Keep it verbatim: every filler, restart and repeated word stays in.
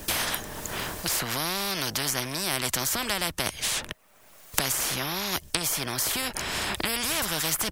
Souvent, nos deux amis allaient ensemble à la pêche. Patient et silencieux, le lièvre restait